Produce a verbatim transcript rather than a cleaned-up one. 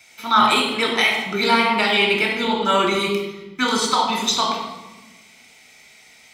van nou, ik wil echt begeleiding daarin, ik heb hulp nodig, ik wil het stapje voor stapje